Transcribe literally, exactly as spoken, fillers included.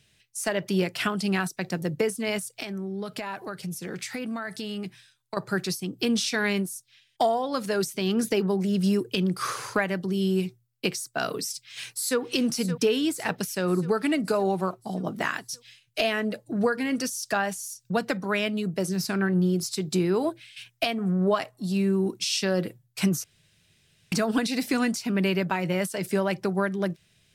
set up the accounting aspect of the business, and look at or consider trademarking or purchasing insurance. All of those things, they will leave you incredibly exposed. So in today's episode, we're going to go over all of that. And we're going to discuss what the brand new business owner needs to do and what you should consider. I don't want you to feel intimidated by this. I feel like the word like